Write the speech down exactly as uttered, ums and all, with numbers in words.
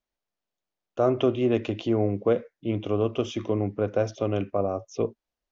Tanto dire che chiunque, introdottosi con un pretesto nel palazzo